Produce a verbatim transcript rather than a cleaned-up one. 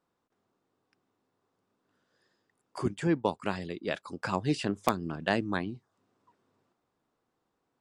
คุณช่วยบอกรายละเอียดของเขาให้ฉันฟังหน่อยได้มั้ย